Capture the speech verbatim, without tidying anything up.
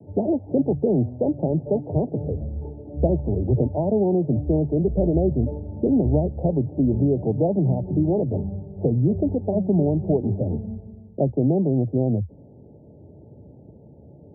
Why are simple things sometimes so complicated? Thankfully, with an Auto Owners Insurance independent agent, getting the right coverage for your vehicle doesn't have to be one of them, so you can get back to more important things, like remembering if you're on the